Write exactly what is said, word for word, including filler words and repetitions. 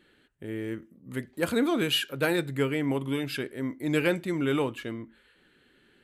ויחד עם זאת יש עדיין אתגרים מאוד גדולים שהם אינרנטיים ללוד, שהם